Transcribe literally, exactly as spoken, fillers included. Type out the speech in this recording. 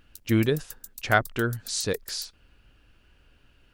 Judith chapter six.